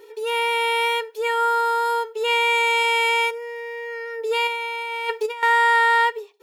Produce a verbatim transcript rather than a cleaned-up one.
bien, bien, bien, bien, bien, bien.